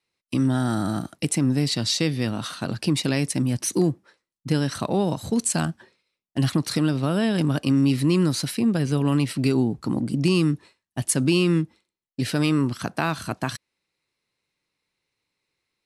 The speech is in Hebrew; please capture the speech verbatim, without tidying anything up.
עם העצם זה שהשבר, החלקים של העצם יצאו דרך האור, החוצה, אנחנו צריכים לברר אם, אם מבנים נוספים באזור לא נפגעו, כמו גידים, עצבים, לפעמים חתך, חתך.